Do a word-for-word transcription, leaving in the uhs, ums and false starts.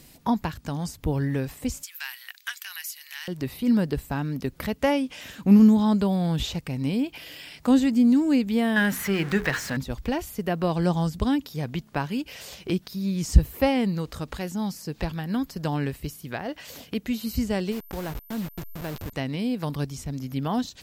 en partance pour le Festival international de films de femmes de Créteil, où nous nous rendons chaque année. Quand je dis nous, eh bien, c'est deux personnes sur place. C'est d'abord Laurence Brun, qui habite Paris et qui se fait notre présence permanente dans le festival. Et puis, je suis allée pour la fin du festival cette année, vendredi, samedi, dimanche,